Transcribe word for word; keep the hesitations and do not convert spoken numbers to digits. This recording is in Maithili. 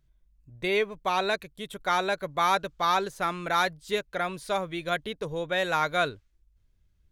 देवपालक किछु कालक बाद पाल साम्राज्य क्रमशः विघटित होबय लागल।